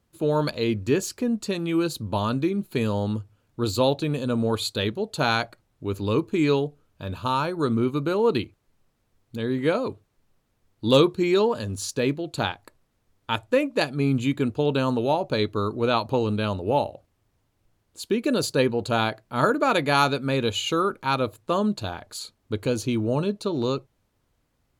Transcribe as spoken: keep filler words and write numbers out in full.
form a discontinuous bonding film resulting in a more stable tack with low peel and high removability. There you go. Low peel and stable tack. I think that means you can pull down the wallpaper without pulling down the wall. Speaking of stable tack, I heard about a guy that made a shirt out of thumbtacks because he wanted to look